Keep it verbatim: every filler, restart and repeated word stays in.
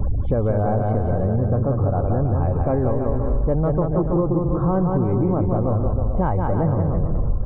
ज्या वेळार शेजाऱ्यांनी ताका घरांतल्यान भायर काडलो तेन्ना तो कुत्रो दुख्खान कुयेली मारतालो तें आयकलें हांवें.